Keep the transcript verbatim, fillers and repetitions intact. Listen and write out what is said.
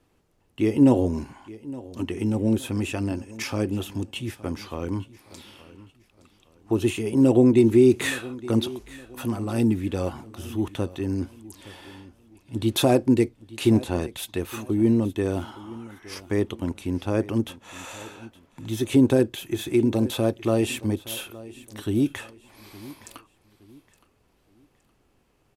Die Erinnerung. Und Erinnerung ist für mich ein entscheidendes Motiv beim Schreiben, wo sich Erinnerung den Weg ganz von alleine wieder gesucht hat in, in die Zeiten der Kindheit, der frühen und der späteren Kindheit. Und diese Kindheit ist eben dann zeitgleich mit Krieg